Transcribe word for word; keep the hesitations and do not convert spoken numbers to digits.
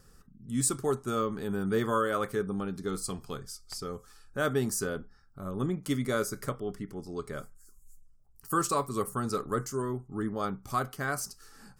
you support them, and then they've already allocated the money to go someplace. So that being said, uh, let me give you guys a couple of people to look at. First off is our friends at Retro Rewind Podcast.